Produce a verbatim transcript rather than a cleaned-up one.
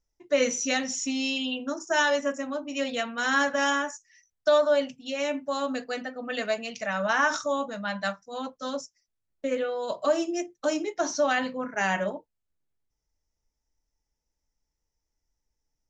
especial, sí, no sabes, hacemos videollamadas todo el tiempo, me cuenta cómo le va en el trabajo, me manda fotos, pero hoy me, hoy me pasó algo raro.